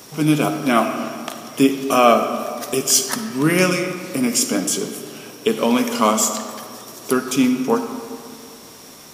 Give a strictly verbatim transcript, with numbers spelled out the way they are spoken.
Open it up. Now, the uh, it's really inexpensive. It only costs thirteen, fourteen